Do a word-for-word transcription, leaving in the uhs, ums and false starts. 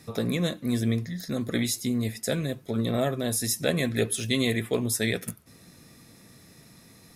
Танина незамедлительно провести неофициальное пленарное заседание для обсуждения реформы Совета.